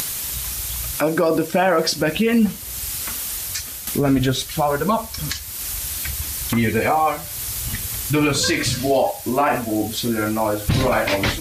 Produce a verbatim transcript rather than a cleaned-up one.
I've got the Ferox back in. Let me just power them up. Here they are. Those are six watt light bulbs, so they're not as bright.